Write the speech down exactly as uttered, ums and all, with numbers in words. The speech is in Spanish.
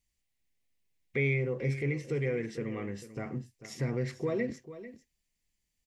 Pero es que la historia del ser humano está, ¿sabes cuál es?